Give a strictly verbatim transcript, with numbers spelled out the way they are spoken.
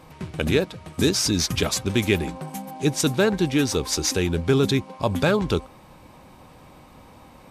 And yet, this is just the beginning. Its advantages of sustainability are bound to